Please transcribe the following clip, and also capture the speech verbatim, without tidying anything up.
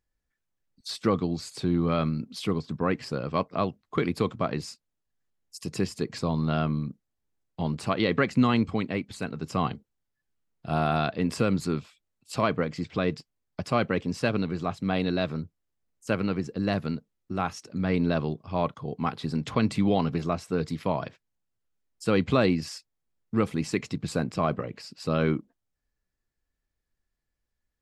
struggles to um, struggles to break serve. I'll, I'll quickly talk about his statistics on um, on tie. Yeah, he breaks nine point eight percent of the time. Uh, in terms of tie breaks, he's played a tie break in seven of his last main eleven, seven of his eleven last main level hardcourt matches, and twenty-one of his last thirty-five. So he plays roughly sixty percent tie breaks. So